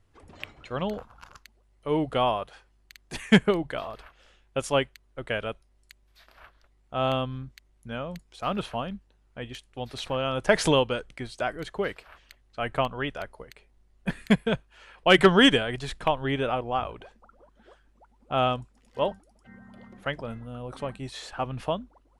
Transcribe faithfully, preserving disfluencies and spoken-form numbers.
Journal? Oh god. Oh god. That's like... Okay, that... Um... No, sound is fine. I just want to slow down the text a little bit, because that goes quick. So I can't read that quick. Well, I can read it, I just can't read it out loud. Um, well... Franklin uh, looks like he's having fun.